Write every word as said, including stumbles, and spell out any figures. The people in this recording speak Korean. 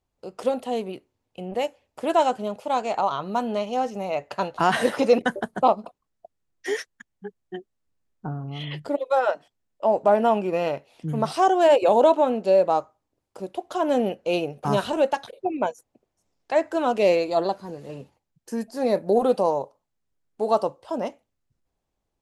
어 그런 타입이 인데 그러다가 그냥 쿨하게 '어 안 맞네. 헤어지네.' 약간 아. 이렇게 되는 거죠. 아. 그러면 어 말 나온 김에 그러면 음. 하루에 여러 번 인제 막 그 톡하는 애인 그냥 아. 하루에 딱 한 번만 깔끔하게 연락하는 애인 둘 중에 뭐를 더 뭐가 더 편해?